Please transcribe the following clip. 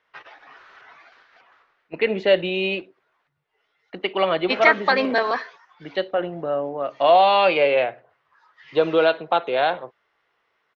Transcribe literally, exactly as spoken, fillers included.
Mungkin bisa di ketik ulang aja. Di chat paling bawah. Di chat paling bawah. Oh iya ya. Jam dua lewat empat ya.